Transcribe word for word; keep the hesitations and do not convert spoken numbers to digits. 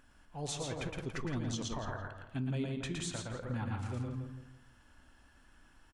Also, I took the twins apart and made two separate men of them.